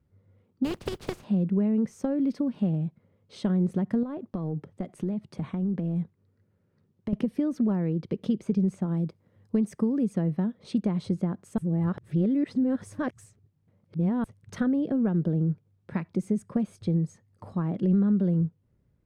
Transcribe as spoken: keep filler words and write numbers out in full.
New teacher's head, wearing so little hair, shines like a light bulb that's left to hang bare. Becca feels worried but keeps it inside. When school is over, she dashes outside. Tummy a rumbling, practices questions, quietly mumbling.